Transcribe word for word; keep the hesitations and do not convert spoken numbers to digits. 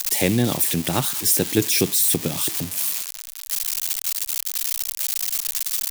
Antennen auf dem Dach ist der Blitzschutz zu beachten.